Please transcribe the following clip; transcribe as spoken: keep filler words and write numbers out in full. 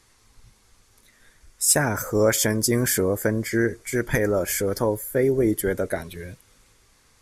下颌神经舌分支支配了舌头非味觉的感觉。